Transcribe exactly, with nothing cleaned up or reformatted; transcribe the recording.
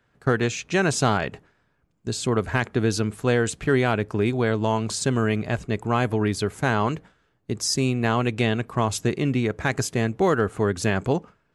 Kurdish genocide. This sort of hacktivism flares periodically where long-simmering ethnic rivalries are found. It's seen now and again across the India-Pakistan border, for example.